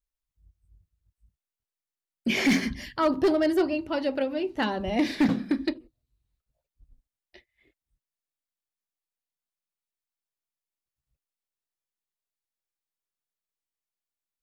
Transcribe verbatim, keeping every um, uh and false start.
Pelo menos alguém pode aproveitar, né?